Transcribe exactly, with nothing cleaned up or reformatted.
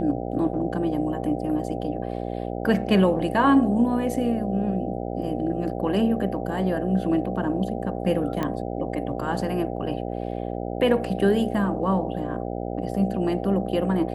no, no, nunca me llamó la atención, así que yo, pues que lo obligaban uno a veces un- en el colegio que tocaba llevar un instrumento para música, pero ya, lo que tocaba hacer en el colegio. Pero que yo diga, wow, o sea, este instrumento lo quiero manejar.